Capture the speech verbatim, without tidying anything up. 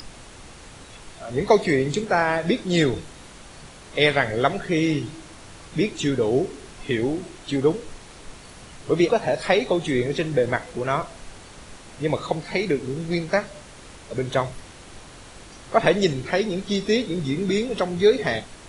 Những câu chuyện chúng ta biết nhiều, e rằng lắm khi biết chưa đủ, hiểu chưa đúng. Bởi vì có thể thấy câu chuyện ở trên bề mặt của nó, nhưng mà không thấy được những nguyên tắc ở bên trong. Có thể nhìn thấy những chi tiết, những diễn biến ở trong giới hạn,